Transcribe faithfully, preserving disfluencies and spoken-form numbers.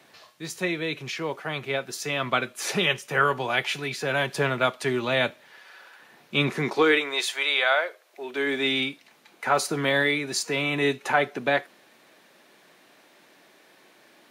This T V can sure crank out the sound, but it sounds terrible actually, so don't turn it up too loud. In concluding this video, we'll do the customary, the standard, take the back